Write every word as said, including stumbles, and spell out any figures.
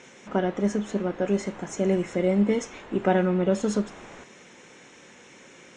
para tres observatorios espaciales diferentes y para numerosos observatorios